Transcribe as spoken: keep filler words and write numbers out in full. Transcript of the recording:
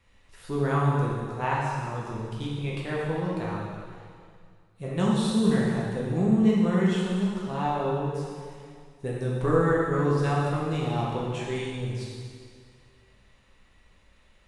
flew around in the glass mountain, keeping a careful lookout. And no sooner had the moon emerged from the clouds than the bird rose up from the apple tree and